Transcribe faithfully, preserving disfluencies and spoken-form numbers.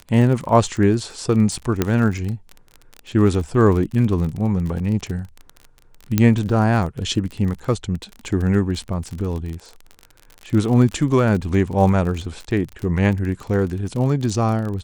Anne of Austria's sudden spurt of energy, she was a thoroughly indolent woman by nature, began to die out as she became accustomed to her new responsibilities. She was only too glad to leave all matters of state to a man who declared that his only desire was